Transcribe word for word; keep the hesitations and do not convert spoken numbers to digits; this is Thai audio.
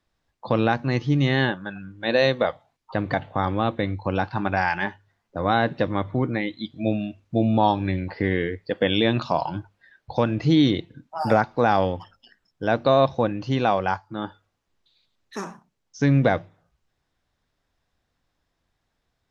คนรักในที่เนี้ยมันไม่ได้แบบจำกัดความว่าเป็นคนรักธรรมดานะแต่ว่าจะมาพูดในอีกมุมมุมมองหนึ่งคือจะเป็นเรื่องของคนที่รักเราแล้วก็คนที่เรารักเนาะค่ะซึ่งแบบ